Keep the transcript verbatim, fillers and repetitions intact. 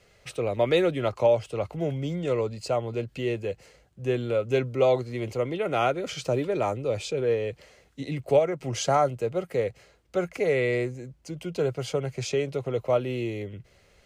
costola, ma meno di una costola, come un mignolo, diciamo, del piede del, del blog Diventerò Milionario, si sta rivelando essere il cuore pulsante. Perché? Perché t- tutte le persone che sento, con le quali